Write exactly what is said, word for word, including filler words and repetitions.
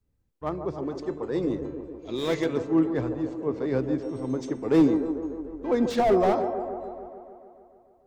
कुरान को समझ के पढ़ेंगे, अल्लाह के रसूल के हदीस को, सही हदीस को समझ के पढ़ेंगे, तो इंशाअल्लाह